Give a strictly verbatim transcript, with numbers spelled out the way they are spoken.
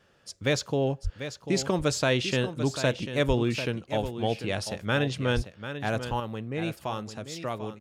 Vescore. This conversation looks at the evolution of multi-asset management at a time when many funds have struggled